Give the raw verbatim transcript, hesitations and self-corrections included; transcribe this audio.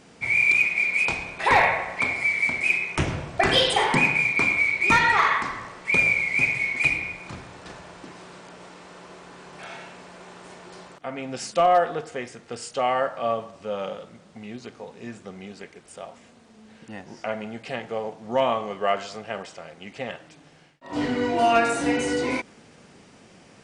I mean, the star, let's face it, the star of the musical is the music itself. Yes. I mean, you can't go wrong with Rodgers and Hammerstein. You can't. You are sixteen.